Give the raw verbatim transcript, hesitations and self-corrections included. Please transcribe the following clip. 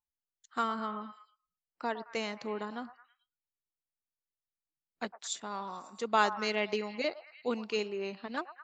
हाँ हाँ, करते हैं थोड़ा ना। अच्छा, जो बाद में रेडी होंगे उनके लिए है ना।